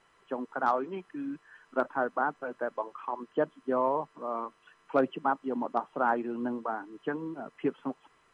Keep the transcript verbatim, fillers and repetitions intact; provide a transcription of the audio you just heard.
ចុងក្រោយនេះគឺរដ្ឋាភិបាលត្រូវតែបង្ខំចិត្តយកផ្លូវច្បាប់យកមកដោះស្រាយរឿងហ្នឹងបាទអញ្ចឹងភាពស្មុគ